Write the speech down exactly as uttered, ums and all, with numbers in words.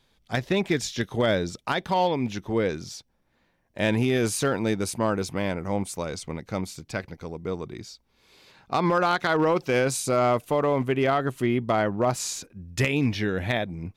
I think it's Jaquez. I call him Jaquiz, and he is certainly the smartest man at Home Slice when it comes to technical abilities. I'm Murdoch. I wrote this. Uh, photo and videography by Russ Danger Haddon.